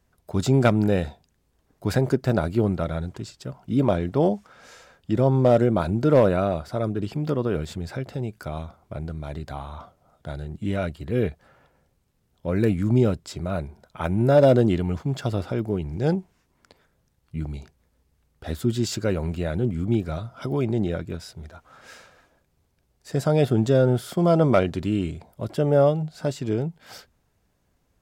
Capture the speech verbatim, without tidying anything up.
고진감래, 고생 끝에 낙이 온다라는 뜻이죠. 이 말도 이런 말을 만들어야 사람들이 힘들어도 열심히 살 테니까 만든 말이다라는 이야기를 원래 유미였지만 안나라는 이름을 훔쳐서 살고 있는 유미, 배수지 씨가 연기하는 유미가 하고 있는 이야기였습니다. 세상에 존재하는 수많은 말들이 어쩌면 사실은